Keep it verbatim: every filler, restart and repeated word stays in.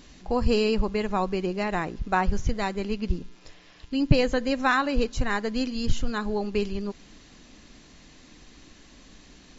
Correia e Roberval Beregaray, bairro Cidade Alegria. Limpeza de vala e retirada de lixo na rua Umbelino